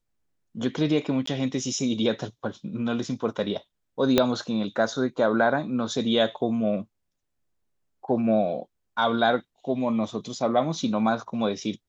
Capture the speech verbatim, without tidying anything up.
Yo creería que mucha gente sí seguiría tal cual, no les importaría. O digamos que en el caso de que hablaran, no sería como, como hablar como nosotros hablamos, sino más como decir